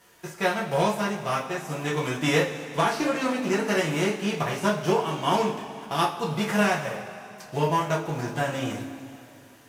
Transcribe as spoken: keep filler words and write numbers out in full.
इसके हमें बहुत सारी बातें सुनने को मिलती है। आज की वीडियो में क्लियर करेंगे कि भाई साहब जो अमाउंट आपको दिख रहा है वो अमाउंट आपको मिलता नहीं है।